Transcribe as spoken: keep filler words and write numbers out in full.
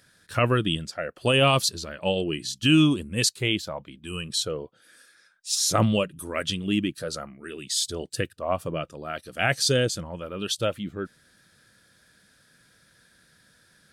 cover the entire playoffs, as I always do. In this case, I'll be doing so somewhat grudgingly because I'm really still ticked off about the lack of access and all that other stuff you've heard.